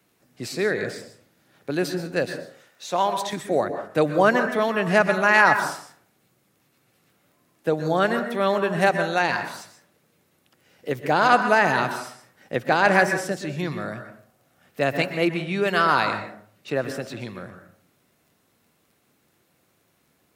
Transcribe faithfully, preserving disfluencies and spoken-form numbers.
He's serious. But listen to this. Psalms two four. The one enthroned in heaven laughs. The one enthroned in heaven laughs. If God laughs, if God has a sense of humor, then I think maybe you and I should have a sense of humor.